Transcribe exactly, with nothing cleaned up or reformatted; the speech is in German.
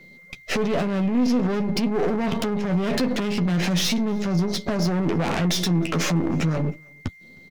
Für die Analyse wurden die Beobachtungen verwertet, welche bei verschiedenen Versuchspersonen übereinstimmend gefunden wurden.